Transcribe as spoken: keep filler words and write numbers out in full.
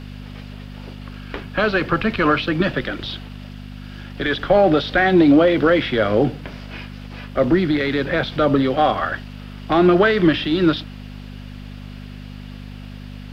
has a particular significance. It is called the standing wave ratio, abbreviated S W R. On the wave machine, the